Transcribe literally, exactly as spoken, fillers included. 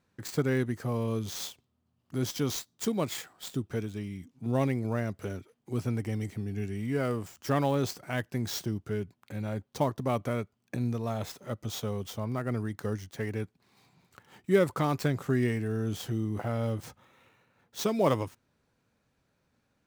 today because there's just too much stupidity running rampant within the gaming community. You have journalists acting stupid, and I talked about that in the last episode, so I'm not going to regurgitate it. You have content creators who have somewhat of a